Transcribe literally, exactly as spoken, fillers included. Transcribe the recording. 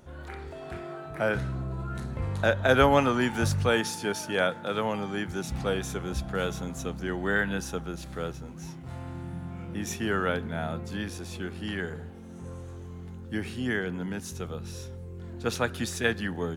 I, I, I don't want to leave this place just yet. I don't want to leave this place of his presence, of the awareness of his presence. He's here right now. Jesus, you're here. You're here in the midst of us. Just like you said you were,